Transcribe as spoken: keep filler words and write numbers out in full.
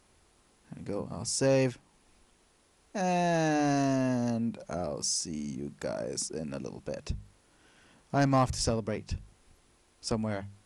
There we go. I'll save. And I'll see you guys in a little bit. I'm off to celebrate somewhere